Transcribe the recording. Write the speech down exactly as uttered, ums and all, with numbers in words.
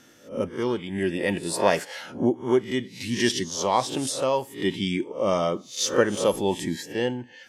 ability near the end of his life. W- what, did he just exhaust himself? Did he uh, spread himself a little too thin?